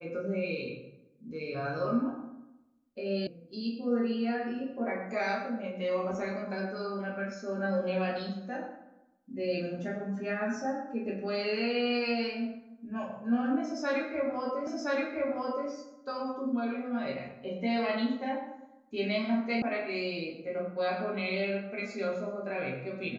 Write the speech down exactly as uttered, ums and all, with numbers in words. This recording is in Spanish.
objetos de, de adorno. Y podría ir por acá, también te voy a pasar el contacto de una persona, de un ebanista de mucha confianza, que te puede, no, no es necesario que botes, necesario que botes todos tus muebles de madera. Este ebanista tiene unas técnicas para que te los pueda poner preciosos otra vez. ¿Qué opinas?